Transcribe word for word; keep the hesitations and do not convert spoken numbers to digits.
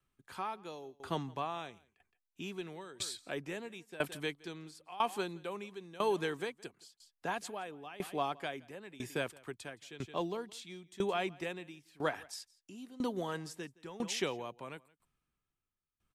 Chicago combined. Even worse, identity theft victims often don't even know they're victims. That's why LifeLock Identity Theft Protection alerts you to identity threats, even the ones that don't show up on a